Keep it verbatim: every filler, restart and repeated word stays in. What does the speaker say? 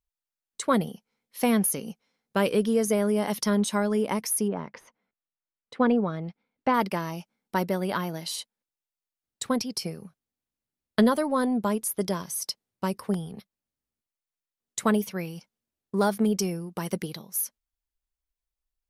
twenty. Fancy by Iggy Azalea Ftun Charlie X C X. twenty-one. Bad Guy by Billie Eilish. twenty-two. Another One Bites the Dust by Queen. twenty-three. Love Me Do by the Beatles.